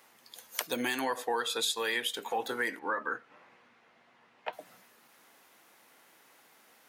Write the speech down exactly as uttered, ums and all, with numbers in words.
The men were forced as slaves to cultivate rubber.